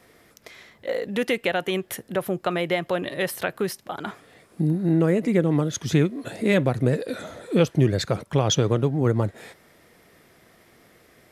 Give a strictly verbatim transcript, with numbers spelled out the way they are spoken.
Du tycker att inte då funkar med idén på en östra kustbana? No, egentligen om man skulle se enbart med östnyländska glasögon, då borde man